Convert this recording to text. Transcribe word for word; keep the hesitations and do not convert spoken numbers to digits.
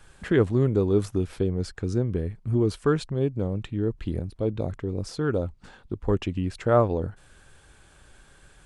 In of Lunda lives the famous Cazimbe, who was first made known to Europeans by Doctor Lacerda, the Portuguese traveler.